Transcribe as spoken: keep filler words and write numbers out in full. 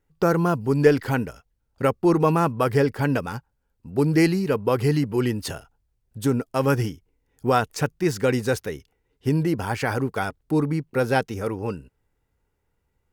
उत्तरमा बुन्देलखण्ड र पूर्वमा बघेलखण्डमा बुन्देली र बघेली बोलिन्छ, जुन अवधी वा छत्तिसगढी जस्तै हिन्दी भाषाहरूका पूर्वी प्रजातिहरू हुन्।